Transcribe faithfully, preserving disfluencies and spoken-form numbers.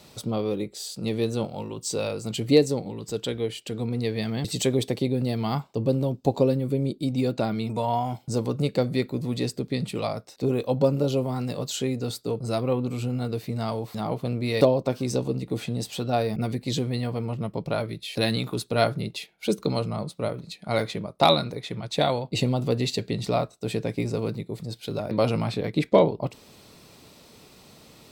Mavericks nie wiedzą o Luce, znaczy wiedzą o Luce czegoś, czego my nie wiemy. Jeśli czegoś takiego nie ma, to będą pokoleniowymi idiotami, bo zawodnika w wieku dwudziestu pięciu lat, który obandażowany od szyi do stóp zabrał drużynę do finałów, finałów N B A, to takich zawodników się nie sprzedaje. Nawyki żywieniowe można poprawić, trening usprawnić, wszystko można usprawnić, ale jak się ma talent, jak się ma ciało i się ma dwadzieścia pięć lat, to się takich zawodników nie sprzedaje, chyba że ma się jakiś powód.